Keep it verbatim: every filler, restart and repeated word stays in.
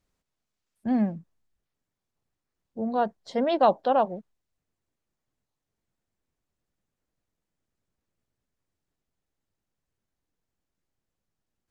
음, 뭔가 재미가 없더라고.